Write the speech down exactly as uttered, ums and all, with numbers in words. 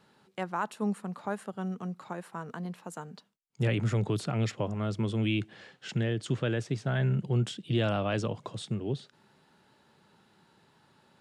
Erwartungen von Käuferinnen und Käufern an den Versand? Ja, eben schon kurz angesprochen. Es muss irgendwie schnell zuverlässig sein und idealerweise auch kostenlos.